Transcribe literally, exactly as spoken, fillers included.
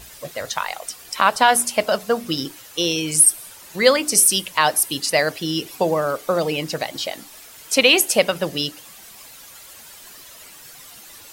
with their child. Tata's tip of the week is really to seek out speech therapy for early intervention. Today's tip of the week